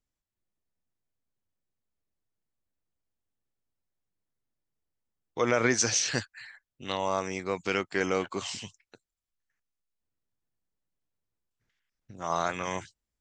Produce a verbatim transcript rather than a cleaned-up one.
Por las risas. No, amigo, pero qué loco. No, no.